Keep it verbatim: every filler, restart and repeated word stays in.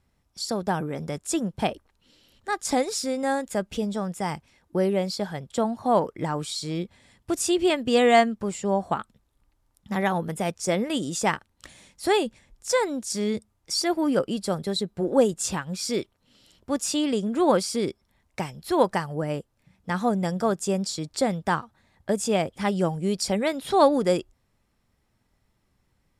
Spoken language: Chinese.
受到人的敬佩。那诚实呢，则偏重在为人是很忠厚老实，不欺骗别人，不说谎。那让我们再整理一下，所以正直似乎有一种就是不畏强势，不欺凌弱势，敢作敢为，然后能够坚持正道，而且他勇于承认错误的